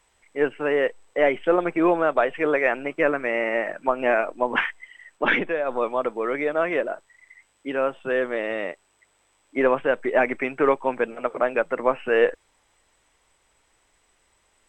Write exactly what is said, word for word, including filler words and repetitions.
ඊට පස්සේ එයා ඉස්සෙල්ලම කිව්වා මම බයිසිකල් එක යන්නේ කියලා මේ මම මම මම හිතුවා මට බොරු කියනවා කියලා. ඊට පස්සේ මේ ඊට පස්සේ එයාගේ පින්තූර ඔක්කොම පෙන්වන්න පටන් ගත්තට පස්සේ